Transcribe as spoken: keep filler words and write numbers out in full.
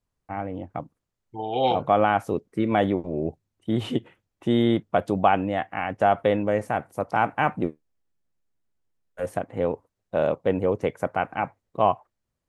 อะไรเงี้ยครับโอ้แล้วก็ล่าสุดที่มาอยู่ที่ที่ปัจจุบันเนี่ยอาจจะเป็นบริษัทสตาร์ทอัพอยู่บริษัทเฮลเอ่อเป็นเฮลเทคสตาร์ทอัพก็